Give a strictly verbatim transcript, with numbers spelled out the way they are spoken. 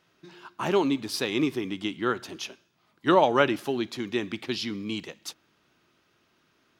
I don't need to say anything to get your attention. You're already fully tuned in because you need it.